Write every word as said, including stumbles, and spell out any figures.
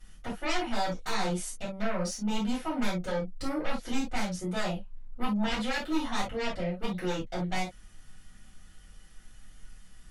The forehead, eyes, and nose may be fomented two or three times a day with moderately hot water with great advantage.